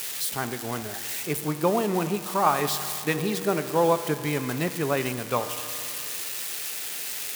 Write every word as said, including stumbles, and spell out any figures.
It's time to go in there. If we go in when he cries, then he's going to grow up to be a manipulating adult.